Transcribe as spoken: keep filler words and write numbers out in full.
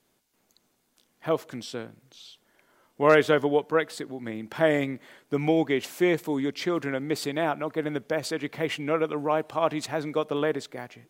Health concerns, worries over what Brexit will mean, paying the mortgage, fearful your children are missing out, not getting the best education, not at the right parties, hasn't got the latest gadget.